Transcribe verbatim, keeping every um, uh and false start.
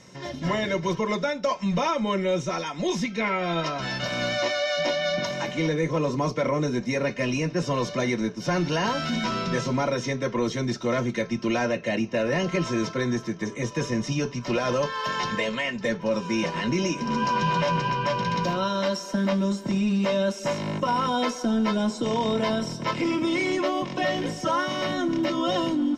Bueno, pues por lo tanto, vámonos a la música. Aquí le dejo a los más perrones de Tierra Caliente, son los Players de Tuzantla. De su más reciente producción discográfica titulada Carita de Ángel, se desprende este, este sencillo titulado Demente por ti, Andy Lee. Pasan los días, pasan las horas y vivo pensando en